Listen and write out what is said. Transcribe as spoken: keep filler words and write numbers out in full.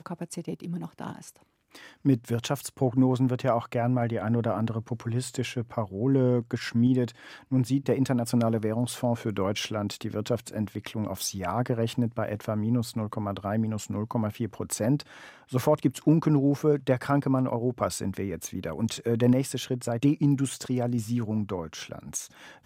Kapazität immer noch da ist. Mit Wirtschaftsprognosen wird ja auch gern mal die ein oder andere populistische Parole geschmiedet. Nun sieht der Internationale Währungsfonds für Deutschland die Wirtschaftsentwicklung aufs Jahr gerechnet bei etwa minus null Komma drei, minus null Komma vier Prozent. Sofort gibt es Unkenrufe, der kranke Mann Europas sind wir jetzt wieder. Und äh, der nächste Schritt sei Deindustrialisierung Deutschlands.